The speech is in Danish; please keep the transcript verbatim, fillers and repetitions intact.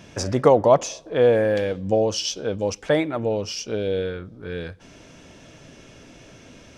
Altså det går godt. Øh, vores, øh, vores plan og vores, øh, øh,